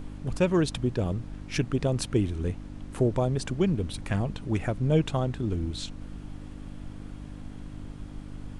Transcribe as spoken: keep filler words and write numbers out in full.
Whatever is to be done should be done speedily, for by Mister Wyndham's account we have no time to lose.